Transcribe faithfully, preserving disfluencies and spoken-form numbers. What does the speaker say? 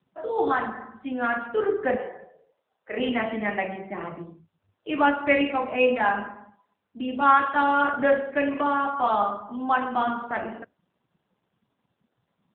Tuhan singa turutkan. Kerina sinya lagi jadi. Iwas perikop eda. Di bata desken bapa man bangsa Israel.